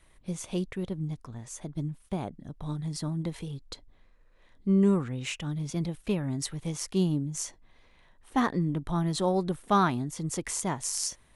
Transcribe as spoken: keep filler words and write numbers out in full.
His hatred of Nicholas had been fed upon his own defeat, nourished on his interference with his schemes, fattened upon his old defiance and success.